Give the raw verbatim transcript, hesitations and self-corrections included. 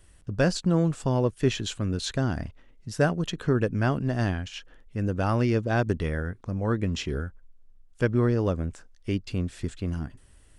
The best-known fall of fishes from the sky is that which occurred at Mountain Ash in the Valley of Aberdare, Glamorganshire, February eleventh, eighteen fifty-nine.